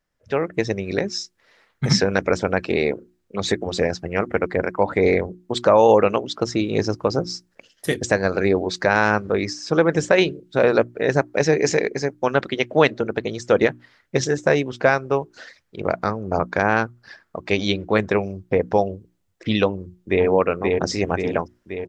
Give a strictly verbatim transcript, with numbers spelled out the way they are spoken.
Doctor, que es en inglés, es Ujú. una persona que, no sé cómo será en español, pero que recoge, busca oro, ¿no? Busca así esas cosas. Sí. Está en el río buscando y solamente está ahí. O sea, la- esa, ese, ese, ese- con una pequeña cuento, una pequeña historia, ese está ahí buscando y va, ah, va acá, ok, y encuentra un pepón, filón de oro, ¿no? Así se llama filón.